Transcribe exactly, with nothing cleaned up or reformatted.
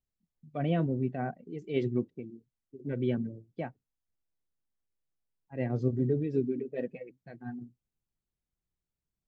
बढ़िया मूवी था इस एज ग्रुप के लिए, इसमें भी हम लोग क्या। अरे हाँ, जुबिडू भी जुबिडू करके एक था गाना।